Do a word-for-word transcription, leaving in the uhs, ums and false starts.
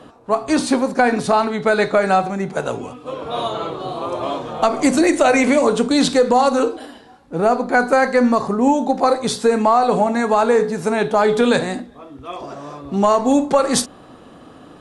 इस सिफत का इंसान भी पहले कायनात में नहीं पैदा हुआ। अब इतनी तारीफें हो चुकी, इसके बाद रब कहता है कि मखलूक पर इस्तेमाल होने वाले जितने टाइटल हैं, महबूब पर इस